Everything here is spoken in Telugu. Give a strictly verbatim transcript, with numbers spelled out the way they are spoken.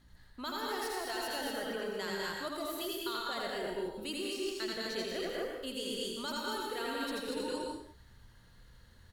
మహారాష్ట్ర రాష్ట్రాల మధ్య ఉన్న ఒక సి ఆకారపు విదేశీ అంతఃక్షేత్రం ఇది మక్వాల్ గ్రామం చుట్టూ